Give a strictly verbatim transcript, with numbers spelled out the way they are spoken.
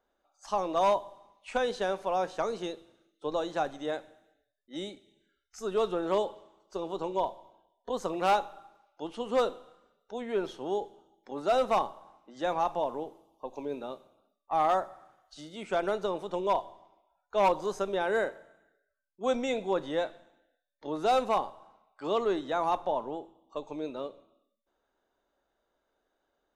倡导全县父老乡亲做到以下几点：一、自觉遵守政府通告，不生产、不储存、不运输、不燃放烟花爆竹和孔明灯；二、积极宣传政府通告，告知身边人文明过节，不燃放各类烟花爆竹和孔明灯。